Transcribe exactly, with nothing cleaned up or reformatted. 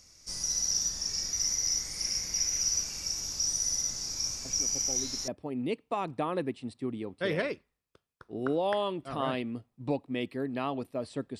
Football League at that point. Nick Bogdanovich in studio today. Hey, hey. Long-time right. bookmaker, now with uh, Circus